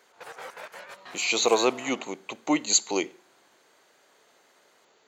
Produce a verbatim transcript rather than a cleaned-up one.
я сейчас разобью твой тупой дисплей